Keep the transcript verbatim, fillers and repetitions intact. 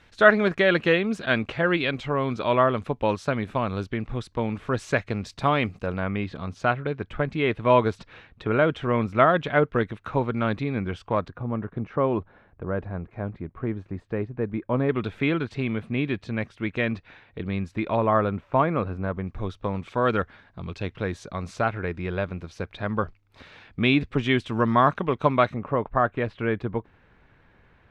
Starting with Gaelic Games, and Kerry and Tyrone's All-Ireland football semi-final has been postponed for a second time. They'll now meet on Saturday the twenty-eighth of August to allow Tyrone's large outbreak of COVID nineteen in their squad to come under control. The Red Hand County had previously stated they'd be unable to field a team if needed to next weekend. It means the All-Ireland final has now been postponed further and will take place on Saturday the eleventh of September. Meath produced a remarkable comeback in Croke Park yesterday to book